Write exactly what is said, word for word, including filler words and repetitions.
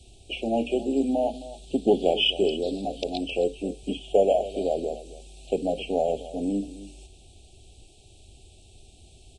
شما که بودید ما تو گذشته، یعنی مثلا شاید تو بیست سال اخیر اگر خدمت شما عرض کنیم،